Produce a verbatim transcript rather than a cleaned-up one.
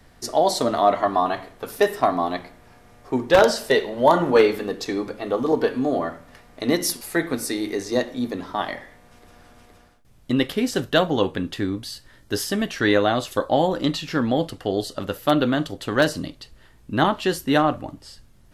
It's also an odd harmonic, the fifth harmonic, who does fit one wave in the tube and a little bit more, and its frequency is yet even higher. In the case of double open tubes, the symmetry allows for all integer multiples of the fundamental to resonate, not just the odd ones.